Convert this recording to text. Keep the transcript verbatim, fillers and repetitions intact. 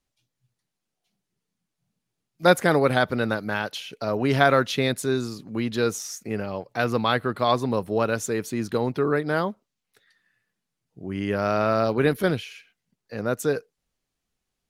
That's kind of what happened in that match. Uh, we had our chances. We just, you know, as a microcosm of what S A F C is going through right now, we uh, we didn't finish, and that's it.